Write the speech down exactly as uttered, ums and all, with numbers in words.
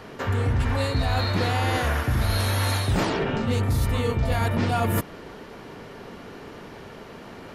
We're not bad. Niggas still got enough.